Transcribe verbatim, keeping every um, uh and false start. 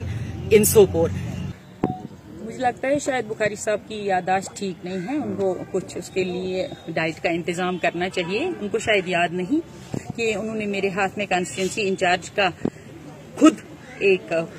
in Sopore. मुझे लगता है शायद बुखारी साहब की याददाश्त ठीक नहीं है, उनको कुछ उसके लिए डाइट का इंतजाम करना चाहिए। उनको शायद याद नहीं कि उन्होंने मेरे हाथ में कॉन्स्टिट्यूंसी इंचार्ज का खुद एक